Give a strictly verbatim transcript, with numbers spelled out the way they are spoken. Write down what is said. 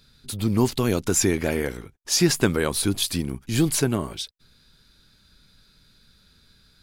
Do novo Toyota C H R. Se esse também é o seu destino, junte-se a nós.